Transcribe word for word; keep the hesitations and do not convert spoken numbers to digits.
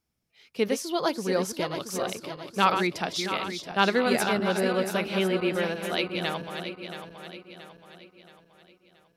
Okay, this is what like real skin looks like, not retouched skin. Not everyone's skin literally looks like Hailey Bieber that's like, you know,